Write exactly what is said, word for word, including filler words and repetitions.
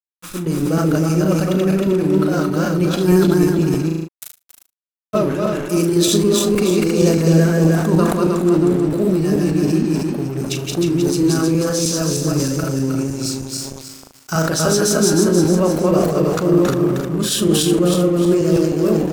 fudde embanga era wakati w'ebitundu mukaaga n'ekinyama ebiri enesoke eraddala okutuuka ku kkumi na bibiri ku buli kikumi zinaabeera ssaawa ya kaweesi akasasasana muba kuba abakolo busuubirwa babeera